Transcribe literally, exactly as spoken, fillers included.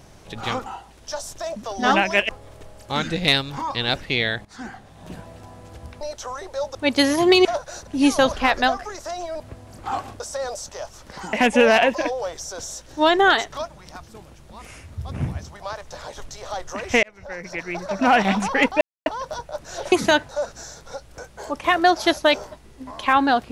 to jump. Just think the no. Not gonna onto him and up here. Need to rebuild the Wait, does this mean he sells cat milk? You... The sand skiff. Answer that. Oasis. Why not? It's good we have so much water. Otherwise, we might have died of dehydration. I have a very good reason for not answering that. He sucks. Well, cat milk's just like cow milk.